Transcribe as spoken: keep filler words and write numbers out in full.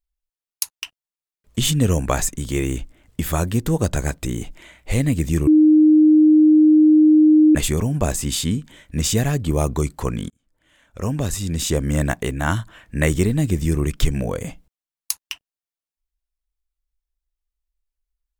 Ici nĩ rombas igĩrĩ ibangĩtwo gatagatĩ hena gĩthiũrũrĩ. Nacio rombas ici nĩ cia rangi wa ngoikoni. Rombas ici nĩ cia mĩena ĩna na igĩrĩ na gĩthiũrũrĩ kĩmwe.